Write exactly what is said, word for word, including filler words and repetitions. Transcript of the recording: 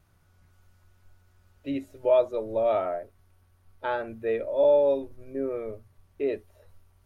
This was a lie, and they all knew it.